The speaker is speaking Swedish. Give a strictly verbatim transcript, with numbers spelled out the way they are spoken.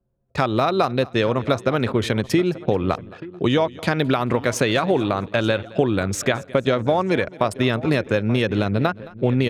kalla landet det, och de flesta människor känner till Holland. Och jag kan ibland råka säga Holland eller holländska för att jag är van vid det, fast det egentligen heter Nederländerna och Nederländerna.